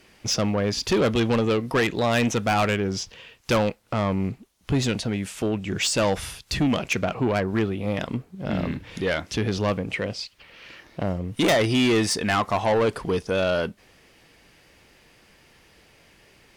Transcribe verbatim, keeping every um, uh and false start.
in some ways too. I believe one of the great lines about it is, "Don't um, please don't tell me you fooled yourself too much about who I really am." Um, mm, yeah. To his love interest. Um, yeah, he is an alcoholic with a